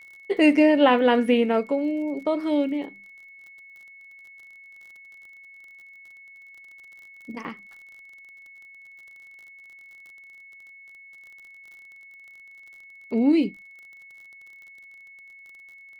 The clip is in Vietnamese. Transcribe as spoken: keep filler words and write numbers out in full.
Thì cứ làm làm gì nó cũng tốt hơn ấy ạ. Dạ. Ui.